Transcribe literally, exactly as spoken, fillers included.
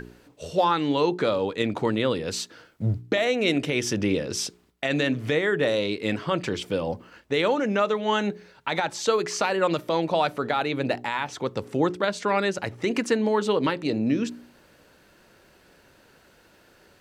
Juan Loco in Cornelius, banging quesadillas, and then Verde in Huntersville. They own another one. I got so excited on the phone call, I forgot even to ask what the fourth restaurant is. I think it's in Mooresville. It might be a new...